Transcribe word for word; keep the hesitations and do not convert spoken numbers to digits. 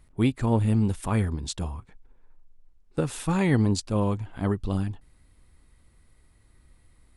We call him the fireman's dog." "The fireman's dog," I replied.